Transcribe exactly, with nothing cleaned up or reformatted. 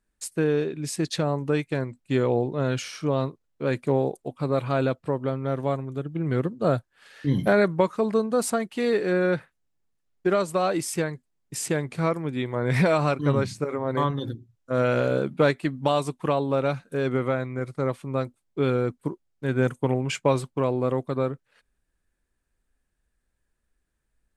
İşte lise çağındayken ki ol, e, şu an belki o o kadar hala problemler var mıdır bilmiyorum da. Hı. Yani bakıldığında sanki e, biraz daha isyan isyankar mı diyeyim hani Hı. arkadaşlarım hani Anladım. e, belki bazı kurallara ebeveynleri tarafından e, kur, ne denir, konulmuş bazı kurallara o kadar